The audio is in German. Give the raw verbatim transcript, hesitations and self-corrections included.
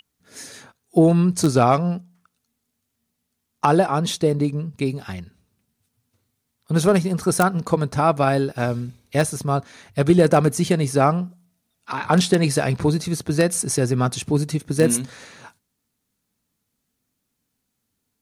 um zu sagen, alle Anständigen gegen einen. Und das fand ich einen interessanten Kommentar, weil ähm, erstes Mal, er will ja damit sicher nicht sagen, anständig ist ja eigentlich positives besetzt, ist ja semantisch positiv besetzt. Mhm.